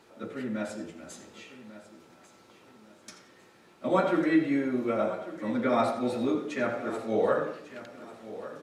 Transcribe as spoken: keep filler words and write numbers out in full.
the pre-message message. I want to read you uh, from the Gospels, Luke chapter four.